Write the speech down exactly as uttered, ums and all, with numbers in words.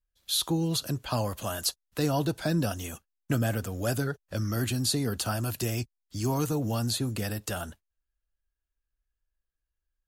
Schools and power plants, they all depend on you. No matter the weather, emergency, or time of day, you're the ones who get it done.